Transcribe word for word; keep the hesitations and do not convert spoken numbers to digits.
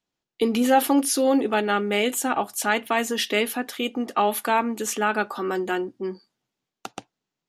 In dieser Funktion übernahm Melzer auch zeitweise stellvertretend Aufgaben des Lagerkommandanten.